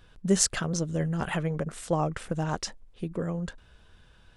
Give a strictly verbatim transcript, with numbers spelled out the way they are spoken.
"This comes of their not having been flogged for that," he groaned.